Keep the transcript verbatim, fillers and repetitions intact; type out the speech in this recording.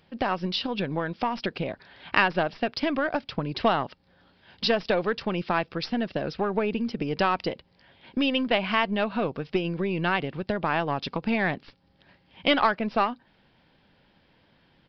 one thousand children were in foster care as of September of twenty twelve. Just over twenty-five percent of those were waiting to be adopted, meaning they had no hope of being reunited with their biological parents. In Arkansas,